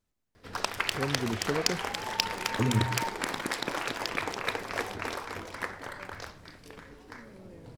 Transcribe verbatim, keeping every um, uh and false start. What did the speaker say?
ينزل الشبكة.